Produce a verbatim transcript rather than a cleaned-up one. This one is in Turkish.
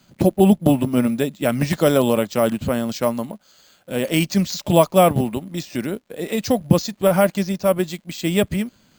topluluk buldum önümde. Yani müzikal olarak Cahil, lütfen yanlış anlama. E, eğitimsiz kulaklar buldum bir sürü. E, e, çok basit ve herkese hitap edecek bir şey yapayım.